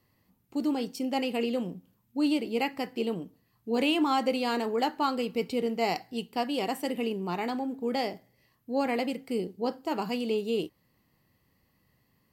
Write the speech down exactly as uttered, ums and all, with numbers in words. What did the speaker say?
புதுமை சிந்தனைகளிலும் உயிர் இரக்கத்திலும் ஒரே மாதிரியான உளப்பாங்கை பெற்றிருந்த இக்கவி அரசர்களின் மரணமும் கூட ஓரளவிற்கு ஒத்த வகையிலேயே